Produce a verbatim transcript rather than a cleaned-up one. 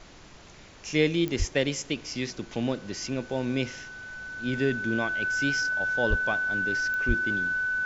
Clearly the statistics used to promote the Singapore myth either do not exist or fall apart under scrutiny.